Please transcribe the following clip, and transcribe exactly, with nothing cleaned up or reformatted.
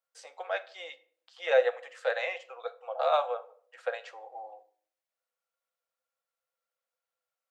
Assim, como é que, que aí é muito diferente do lugar que tu morava? Diferente o... o...